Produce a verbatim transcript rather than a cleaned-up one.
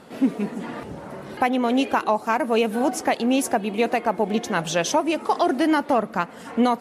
Pani Monika Ochar, Wojewódzka i Miejska Biblioteka Publiczna w Rzeszowie, koordynatorka nocy